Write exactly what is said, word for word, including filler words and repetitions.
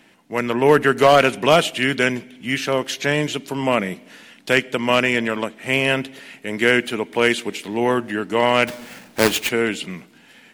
When the Lord your God has blessed you, then you shall exchange it for money. Take the money in your hand and go to the place which the Lord your God has chosen.